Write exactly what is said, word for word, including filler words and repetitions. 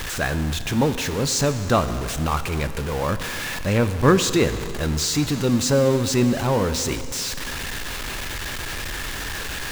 and Tumultuous have done with knocking at the door. They have burst in and seated themselves in our seats.